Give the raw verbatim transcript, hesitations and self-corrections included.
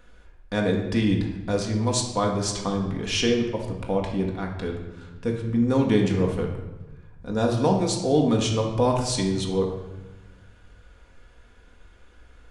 And indeed, as he must by this time be ashamed of the part he had acted, there could be no danger of it. And as long as all mention of bath scenes were